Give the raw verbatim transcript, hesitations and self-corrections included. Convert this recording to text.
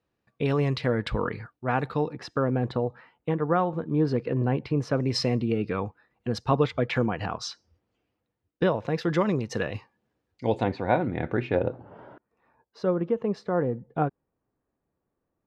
Alien Territory, radical, experimental, and irrelevant music in nineteen seventies San Diego, and is published by Termite House. Bill, thanks for joining me today. Well, thanks for having me. I appreciate it. So to get things started, uh,